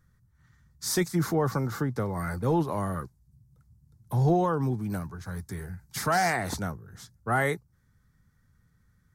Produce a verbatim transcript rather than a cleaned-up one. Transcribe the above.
sixty-four from the free throw line. Those are horror movie numbers right there. Trash numbers, right?